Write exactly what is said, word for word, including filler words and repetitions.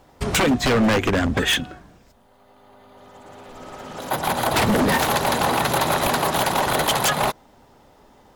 Drink to your naked ambition.